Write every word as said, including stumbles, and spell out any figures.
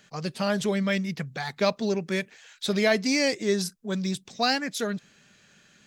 other times where we might need to back up a little bit. So the idea is when these planets are in